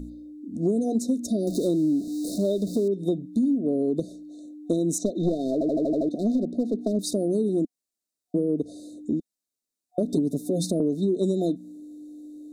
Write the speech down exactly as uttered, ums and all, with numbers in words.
went on TikTok and called her the B-word, and said, yeah, I, I, I had a perfect five-star rating, and word with a four-star review, and then, like,